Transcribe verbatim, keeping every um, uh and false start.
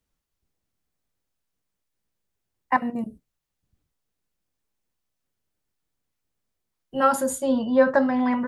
Ah, nossa, sim, e eu também lembro